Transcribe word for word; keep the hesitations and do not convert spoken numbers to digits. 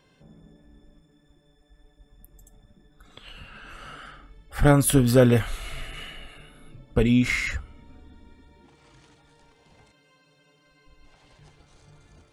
Францию взяли. Париж.